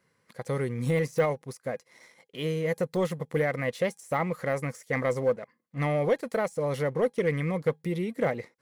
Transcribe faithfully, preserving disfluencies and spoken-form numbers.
которую нельзя упускать. И это тоже популярная часть самых разных схем развода. Но в этот раз лжеброкеры немного переиграли.